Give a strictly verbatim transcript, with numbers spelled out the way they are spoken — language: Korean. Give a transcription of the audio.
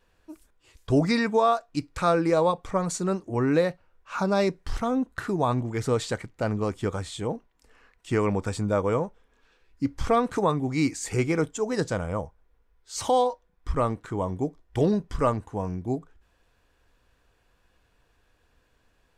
독일과 이탈리아와 프랑스는 원래 하나의 프랑크 왕국에서 시작했다는 거 기억하시죠? 기억을 못 하신다고요? 이 프랑크 왕국이 세 개로 쪼개졌잖아요. 서프랑크 왕국, 동프랑크 왕국,